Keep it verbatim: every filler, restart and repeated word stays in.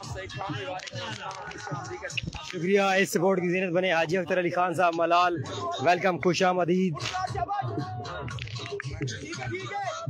शुक्रिया इस सपोर्ट की ज़ीनत बने हाजी अख्तर अली खान साहब मलाल। वेलकम, खुशामदीद।